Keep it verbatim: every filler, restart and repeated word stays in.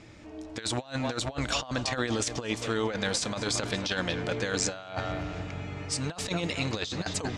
There's one, there's one commentary-less playthrough, and there's some other stuff in German, but there's, uh, there's nothing in English, and that's a